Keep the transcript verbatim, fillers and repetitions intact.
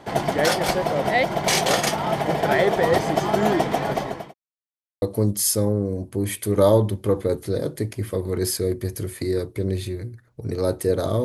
A condição postural do próprio atleta, que favoreceu a hipertrofia apenas de unilateral.